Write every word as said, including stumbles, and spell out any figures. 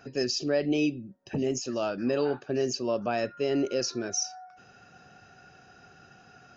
The Sredni Peninsula, Middle Peninsula by a thin isthmus.